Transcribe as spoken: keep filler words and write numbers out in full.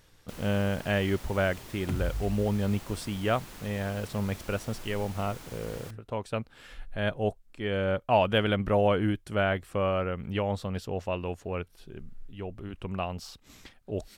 eh, är ju på väg till Omonia Nicosia eh, som Expressen skrev om här eh, för ett tag sedan. Eh, och eh, ja, det är väl en bra utväg för Jansson i så fall då, får ett jobb utomlands. Och